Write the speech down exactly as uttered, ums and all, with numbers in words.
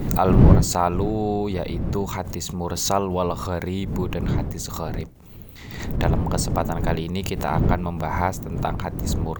Al-mursalu yaitu hadis mursal wal gharibu dan hadis gharib. Dalam kesempatan kali ini kita akan membahas tentang hadis mursal